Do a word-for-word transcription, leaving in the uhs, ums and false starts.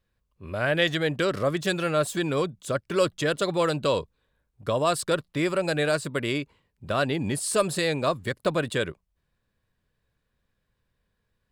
Management Ravichandran అశ్విన్ను జట్టులో చేర్చకపోవడంతో గవాస్కర్ తీవ్రంగా నిరాశపడి, దాన్ని నిస్సంశయంగా వ్యక్తపరిచారు.